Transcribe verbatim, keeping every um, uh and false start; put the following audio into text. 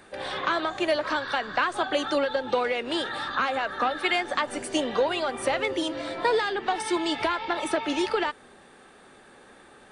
Ang mga kinalakhang kanta sa play tulad ng Do Re Mi, I Have Confidence at sixteen going on seventeen na lalo pang sumikat ng isa pelikula.